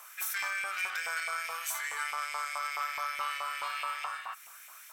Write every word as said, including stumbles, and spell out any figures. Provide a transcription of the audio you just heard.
Philadelphia.